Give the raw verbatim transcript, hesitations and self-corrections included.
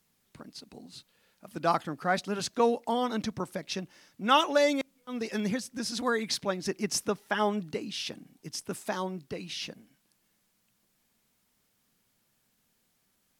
principles of the doctrine of Christ. Let us go on unto perfection, not laying it down the, and here's, this is where he explains it, it's the foundation. It's the foundation.